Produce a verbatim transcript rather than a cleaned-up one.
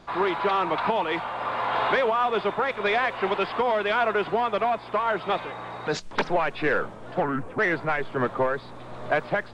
Three, John McCauley. Meanwhile, there's a break in the action with the score. The Islanders one, the North Stars nothing. Let's watch here. twenty-three is Nystrom, of course. That's Hex.